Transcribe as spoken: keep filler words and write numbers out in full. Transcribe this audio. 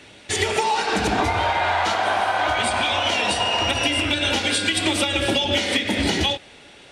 Gewonnen! Ich bereue es. Nach diesen Männern habe ich nicht nur seine Frau gefickt.